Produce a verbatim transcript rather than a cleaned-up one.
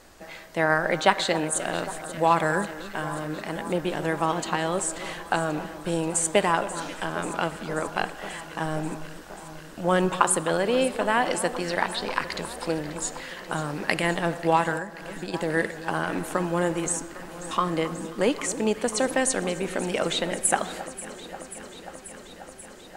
There are ejections of water um, and maybe other volatiles um, being spit out um, of Europa. Um, one possibility for that is that these are actually active plumes, um, again, of water, either um, from one of these ponded lakes beneath the surface or maybe from the ocean itself.